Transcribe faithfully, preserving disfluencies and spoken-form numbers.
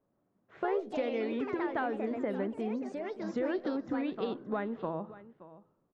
first January two thousand seventeen, zero two three eight one four.